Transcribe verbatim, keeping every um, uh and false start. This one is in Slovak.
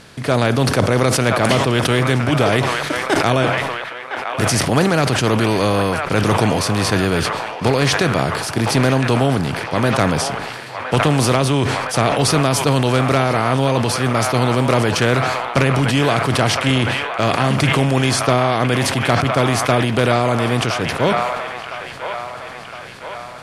jednotka prevracania kabátov, je to jeden Budaj, ale keď si spomeňme na to, čo robil uh, pred rokom osemdesiatdeväť. Bol eštebák s krytým menom Domovník, pamätáme si. Potom zrazu sa osemnásteho novembra ráno alebo sedemnásteho novembra večer prebudil ako ťažký uh, antikomunista, americký kapitalista, liberál a neviem čo všetko.